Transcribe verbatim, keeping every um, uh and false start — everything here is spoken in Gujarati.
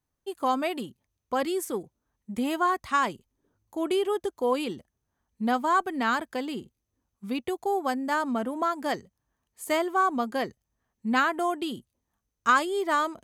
કોમેડી, પરિસુ, ધેવા થાઈ, કુડીરુધ કોયિલ, નવાબ નારકલી, વીટુકુ વંદા મરુમાગલ, સેલ્વા મગલ, નાડોડી, આયીરામ